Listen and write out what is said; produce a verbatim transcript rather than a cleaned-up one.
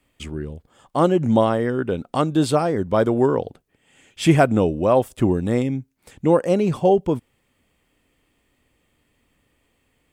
Israel, unadmired and undesired by the world. She had no wealth to her name, nor any hope of